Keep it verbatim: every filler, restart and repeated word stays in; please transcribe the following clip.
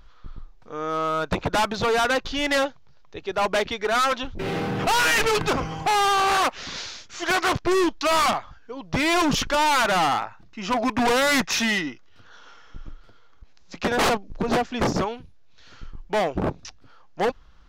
Uh, tem que dar uma bisoiada aqui, né? Tem que dar o background. Ai, meu Deus! Ah! Filha da puta! Meu Deus, cara! Que jogo doente! Fiquei nessa coisa de aflição. Bom, vamos...